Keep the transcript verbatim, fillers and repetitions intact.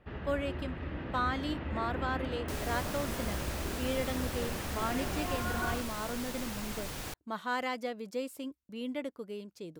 അപ്പോഴേക്കും പാലി മാർവാറിലെ റാത്തോർസിന് കീഴടങ്ങുകയും വാണിജ്യകേന്ദ്രമായി മാറുന്നതിന് മുൻപ് മഹാരാജ വിജയ് സിംഗ് വീണ്ടെടുക്കുകയും ചെയ്തു.